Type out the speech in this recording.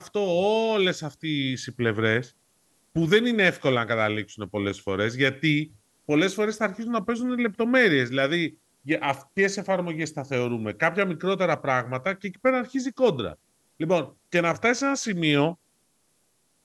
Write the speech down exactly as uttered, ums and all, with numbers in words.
αυτό όλες αυτές οι πλευρές που δεν είναι εύκολο να καταλήξουν πολλές φορές, γιατί πολλές φορές θα αρχίσουν να παίζουν λεπτομέρειες. Δηλαδή, αυτές οι εφαρμογές τα θεωρούμε κάποια μικρότερα πράγματα και εκεί πέρα αρχίζει η κόντρα. Λοιπόν, και να φτάσει σε ένα σημείο